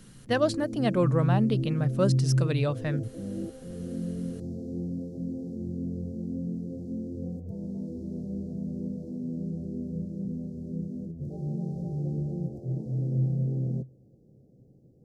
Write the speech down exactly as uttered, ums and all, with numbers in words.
There was nothing at all romantic in my first discovery of him.